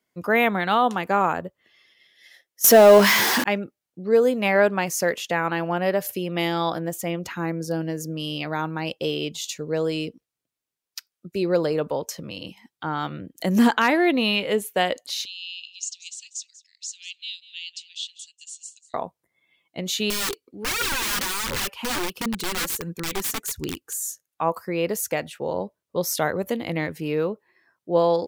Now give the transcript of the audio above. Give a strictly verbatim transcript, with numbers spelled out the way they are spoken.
grammar and oh my God. So I really narrowed my search down. I wanted a female in the same time zone as me, around my age, to really be relatable to me. Um, and the irony is that she used to be a sex worker, so I knew my intuition said this is the girl. And she really like, hey, we can do this in three to six weeks. I'll create a schedule. We'll start with an interview. We'll